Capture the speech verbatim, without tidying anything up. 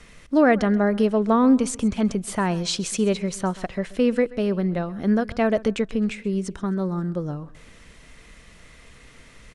Laura Dunbar gave a long, discontented sigh as she seated herself at her favorite bay window and looked out at the dripping trees upon the lawn below.